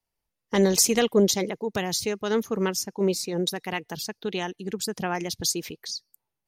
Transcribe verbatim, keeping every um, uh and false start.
En el si del Consell de Cooperació poden formar-se comissions de caràcter sectorial i grups de treball específics.